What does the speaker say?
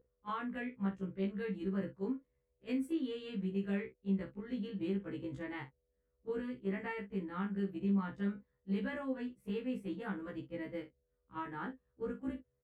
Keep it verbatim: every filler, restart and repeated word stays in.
ஆண்கள் மற்றும் பெண்கள் இருவருக்கும் என் சி ஏ ஏ விதிகள் இந்த புள்ளியில் வேறுபடுகின்றன. ஒரு இரண்டாயிரத்தி நான்கு விதிமாற்றம் லிபரோவை சேவை செய்ய அனுமதிக்கிறது. ஆனால் ஒரு குறி